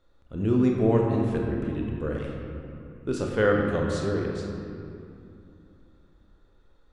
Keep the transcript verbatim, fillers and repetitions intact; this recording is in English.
A newly born infant, repeated Debray. This affair becomes serious.